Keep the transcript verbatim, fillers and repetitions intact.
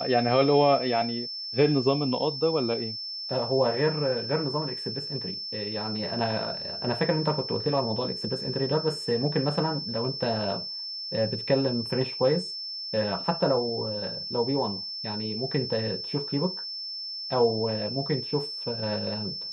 يعني هل هو يعني غير نظام النقاط ده ولا ايه؟ آه، هو غير غير نظام الاكسبريس انتري. آه، يعني انا انا فاكر ان انت كنت قلت لي على موضوع الاكسبريس انتري ده، بس ممكن مثلا لو انت آه، بتتكلم فرنش كويس، آه، حتى لو آه، لو بي واحد، يعني ممكن ت- تشوف كيبك، او آه، ممكن تشوف